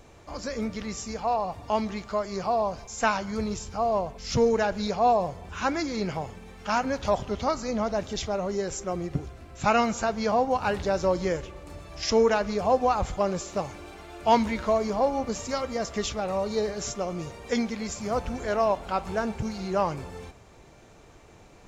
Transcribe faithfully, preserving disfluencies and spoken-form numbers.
از انگلیسی ها، آمریکایی ها، صهیونیست ها، شوروی ها، همه اینها قرن تاخت و تاز اینها در کشورهای اسلامی بود. فرانسوی ها و الجزایر، شوروی ها و افغانستان، آمریکایی ها و بسیاری از کشورهای اسلامی، انگلیسی ها تو عراق، قبلا تو ایران.